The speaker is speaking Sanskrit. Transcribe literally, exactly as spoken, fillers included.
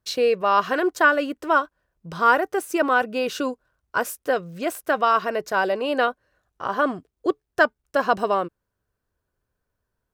चे वाहनं चालयित्वा भारतस्य मार्गेषु अस्तव्यस्तवाहनचालनेन अहम् उत्तप्तः भवामि।